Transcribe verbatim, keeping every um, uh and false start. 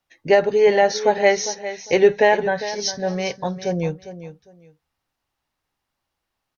Gabriela Suárez est le père d'un fils nommé Antonio.